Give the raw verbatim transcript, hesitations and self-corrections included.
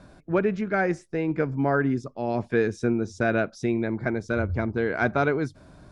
What did you guys think of Marty's office and the setup, seeing them kind of set up camp there? I thought it was